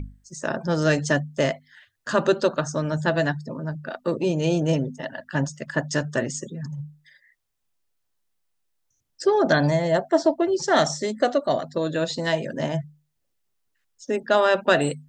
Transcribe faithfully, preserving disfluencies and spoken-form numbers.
しさ、覗いちゃって、株とかそんな食べなくてもなんか、ういいね、いいね、みたいな感じで買っちゃったりするよね。そうだね。やっぱそこにさ、スイカとかは登場しないよね。スイカはやっぱり